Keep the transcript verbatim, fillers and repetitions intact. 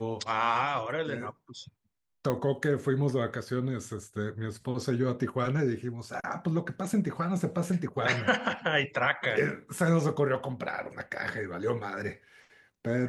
Ah, órale, eh, no, pues. Tocó que fuimos de vacaciones, este, mi esposa y yo a Tijuana y dijimos, ah, pues lo que pasa en Tijuana se pasa en Tijuana. Ay, traca. Eh, se nos ocurrió comprar una caja y valió madre. Pero